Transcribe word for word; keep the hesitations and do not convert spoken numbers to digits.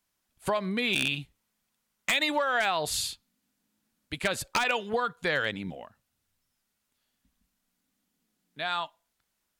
from me anywhere else because I don't work there anymore. Now,